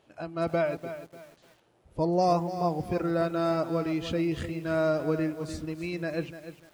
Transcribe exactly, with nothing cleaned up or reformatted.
أما بعد، فاللهم اغفر لنا ولشيخنا وللمسلمين أجمعين.